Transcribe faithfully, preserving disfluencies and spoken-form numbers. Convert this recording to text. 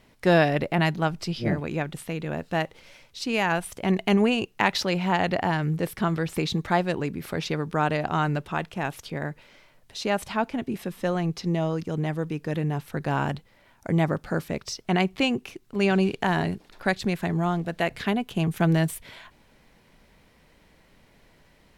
good, and I'd love to hear yeah. what you have to say to it. But she asked, and, and we actually had um, this conversation privately before she ever brought it on the podcast here. But she asked, how can it be fulfilling to know you'll never be good enough for God or never perfect? And I think, Leonie, uh, correct me if I'm wrong, but that kind of came from this